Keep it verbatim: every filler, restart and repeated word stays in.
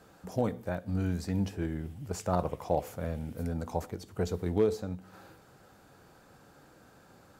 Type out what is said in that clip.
point that moves into the start of a cough, and, and then the cough gets progressively worse. And